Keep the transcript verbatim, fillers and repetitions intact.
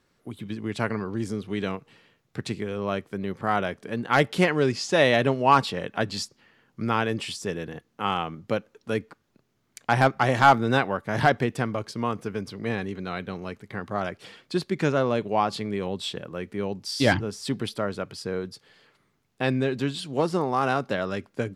we could be, we were talking about reasons we don't particularly like the new product, and I can't really say. I don't watch it. I just I'm not interested in it. Um, but like I have I have the network. I, I pay ten bucks a month to Vince McMahon, even though I don't like the current product, just because I like watching the old shit, like the old yeah. the Superstars episodes. And there, there just wasn't a lot out there. Like the